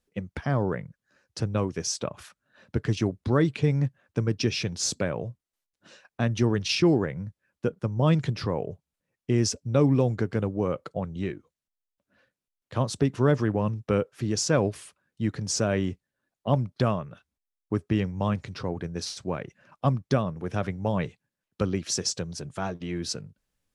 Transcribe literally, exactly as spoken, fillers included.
empowering to know this stuff, because you're breaking the magician's spell and you're ensuring that the mind control is no longer going to work on you. Can't speak for everyone, but for yourself, you can say, I'm done with being mind controlled in this way. I'm done with having my belief systems and values and